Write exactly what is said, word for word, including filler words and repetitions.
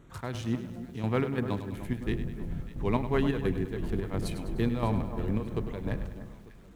fragile, et on va le mettre dans une fusée pour l'envoyer avec des accélérations énormes vers une autre planète